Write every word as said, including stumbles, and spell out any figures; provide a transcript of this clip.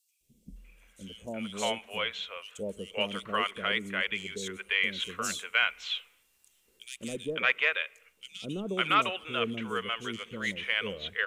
and the calm, and the calm voice of Walter, Walter Cronkite guiding you through the day's current events. And I get, and I get it. I'm not old, I'm not old enough to remember the three channels